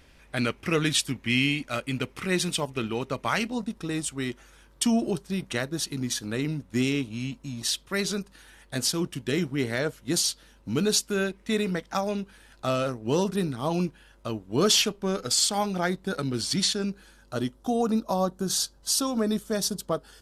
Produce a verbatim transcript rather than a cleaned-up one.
and a privilege to be uh, in the presence of the Lord. The Bible declares where two or three gathers in His name, there He is present. And so today we have, yes, Minister Terry McAllen, a world-renowned a worshipper, a songwriter, a musician, a recording artist, so many facets. But